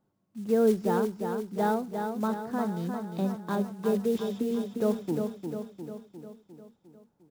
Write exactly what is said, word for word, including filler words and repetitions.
gyoza, dal makhani, and Agedashi tofu.